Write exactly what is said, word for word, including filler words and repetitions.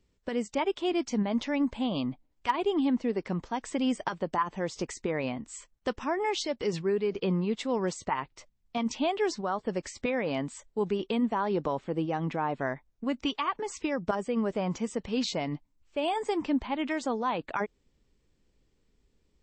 but is dedicated to mentoring Payne, guiding him through the complexities of the Bathurst experience. The partnership is rooted in mutual respect, and Tander's wealth of experience will be invaluable for the young driver. With the atmosphere buzzing with anticipation, fans and competitors alike are